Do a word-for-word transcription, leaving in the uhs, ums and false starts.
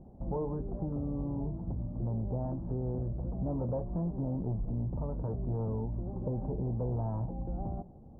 forward to many dances. Now my best friend's name is the Policarpio, aka Balas.